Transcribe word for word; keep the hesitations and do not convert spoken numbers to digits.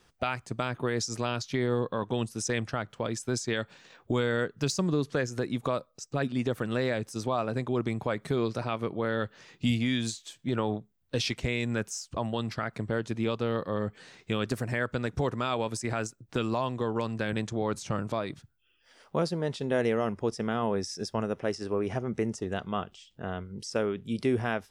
back-to-back races last year or going to the same track twice this year, where there's some of those places that you've got slightly different layouts as well. I think it would have been quite cool to have it where you used, you know, a chicane that's on one track compared to the other, or, you know, a different hairpin. Like Portimao obviously has the longer run down in towards turn five. Well, as we mentioned earlier on, Portimao is, is one of the places where we haven't been to that much. Um, so you do have